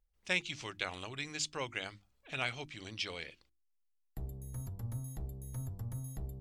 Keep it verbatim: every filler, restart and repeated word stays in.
Thank you for downloading this program, and I hope you enjoy it.